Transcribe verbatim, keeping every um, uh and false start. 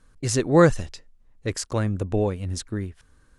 "Is it worth it?" exclaimed the boy in his grief.